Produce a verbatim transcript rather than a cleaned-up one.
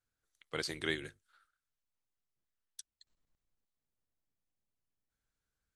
Parece increíble.